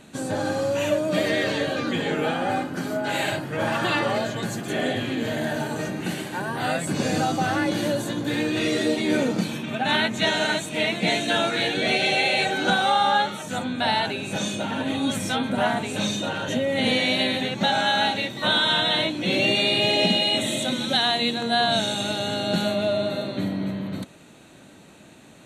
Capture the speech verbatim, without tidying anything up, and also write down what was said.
Somebody, anybody find me somebody to love.